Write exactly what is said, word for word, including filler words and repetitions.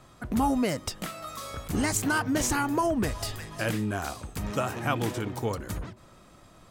moment. Let's not miss our moment. And now, the Hamilton Corner.